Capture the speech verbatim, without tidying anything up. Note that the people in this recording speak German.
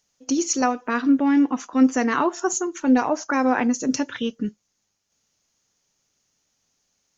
Dies laut Barenboim aufgrund seiner Auffassung von der Aufgabe eines Interpreten.